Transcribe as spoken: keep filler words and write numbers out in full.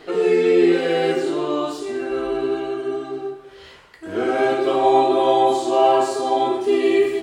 Priez aux cieux, que ton nom soit sanctifié.